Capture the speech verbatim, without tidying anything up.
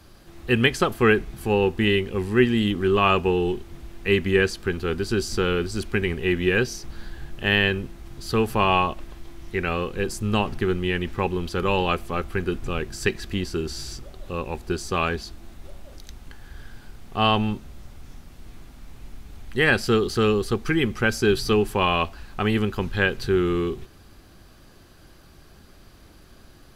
it makes up for it for being a really reliable A B S printer. This is uh, this is printing in A B S, and so far, you know, it's not given me any problems at all. I've, I've printed like six pieces uh, of this size. Um, yeah, so so so pretty impressive so far. I mean, even compared to